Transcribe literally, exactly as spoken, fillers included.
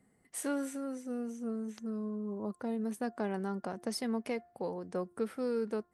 そうそうそうそうそう。わかります。だからなんか私も結構ドッグフード